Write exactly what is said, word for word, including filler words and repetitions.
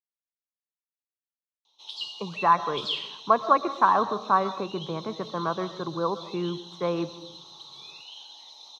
Exactly. Much like a child will try to take advantage of their mother's goodwill to, say,